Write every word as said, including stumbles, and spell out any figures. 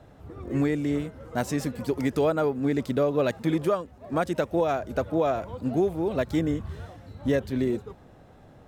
mwili na sisi ukitoana mwili kidogo, lakini tulijua machi itakuwa itakuwa nguvu, lakini yeah, tuli